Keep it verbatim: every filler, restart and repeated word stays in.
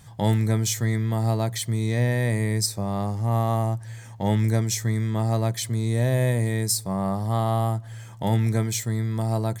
Om Gam Shrim Mahalakshmiye Svaha. Om Gam Shrim Mahalakshmiye Svaha. Om Gam Shrim Mahalakshmiye